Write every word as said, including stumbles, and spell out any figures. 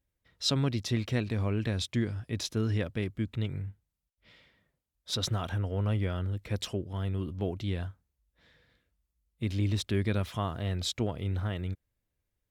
Så må de tilkaldte holde deres dyr et sted her bag bygningen. Så snart han runder hjørnet, kan Tro regne ud, hvor de er. Et lille stykke derfra er en stor indhegning.